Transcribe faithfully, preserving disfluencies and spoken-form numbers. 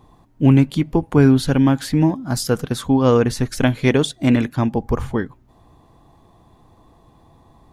Un equipo puede usar máximo hasta tres jugadores extranjeros en el campo por juego.